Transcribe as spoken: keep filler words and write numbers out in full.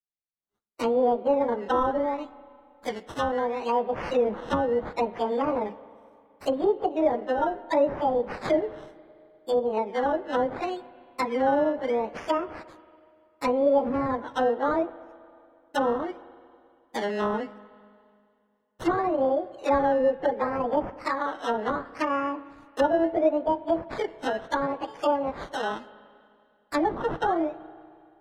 and you are given a burden to determine as to how you spend your money. It used to be a great Osage truth, meaning a great mercy, a rule to accept, and you would have a right or a wrong. Finally, whether you could buy this car or that car, whether you could even get this toothpaste on at the corner store. And this is for